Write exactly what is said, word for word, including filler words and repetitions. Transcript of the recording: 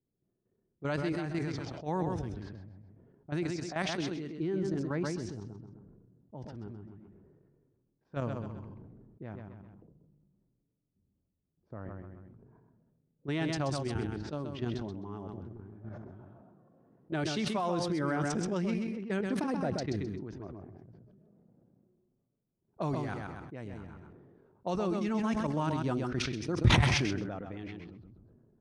But I think, I think it's a horrible thing to say. I think it's actually, it ends in racism, ultimately. So, yeah. Sorry. Leanne tells me I'm so gentle and mild. No, she follows me around and says, well, he, you know, divide by two with my life. Oh, yeah, yeah, yeah, yeah. Although, you know, like a lot of young Christians, they're passionate about evangelism.